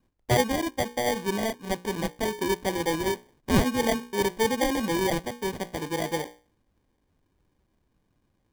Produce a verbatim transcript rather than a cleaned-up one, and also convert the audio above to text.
பல்வேறு சட்ட இன மற்றும் மக்கள் குழுக்களிடையே ஆங்கிலம் ஒரு பொதுவான மொழியாக பேசப்படுகிறது.